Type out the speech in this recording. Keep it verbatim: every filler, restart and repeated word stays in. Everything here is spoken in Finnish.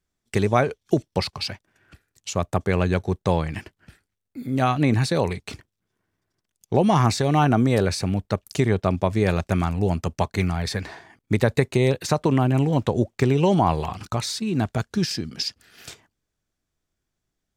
vai upposko se? Suottapi olla joku toinen. Ja niinhän se olikin. Lomahan se on aina mielessä, mutta kirjoitanpa vielä tämän luontopakinaisen. Mitä tekee satunnainen luontoukkeli lomallaan? Kas siinäpä kysymys.